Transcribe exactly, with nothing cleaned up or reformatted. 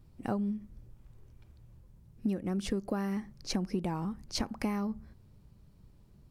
Ông... Nhiều năm trôi qua, trong khi đó Trọng Cao